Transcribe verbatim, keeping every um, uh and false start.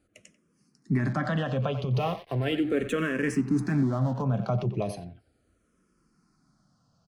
Gertakariak epaituta, hamahiru pertsona erre zituzten Durangoko merkatu plazan.